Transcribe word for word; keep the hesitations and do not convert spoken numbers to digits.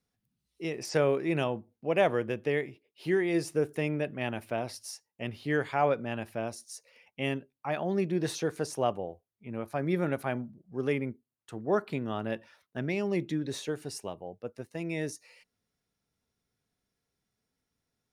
It, so, you know, whatever that there here is the thing that manifests and here how it manifests. And I only do the surface level. You know, if I'm even if I'm relating to working on it, I may only do the surface level. But the thing is,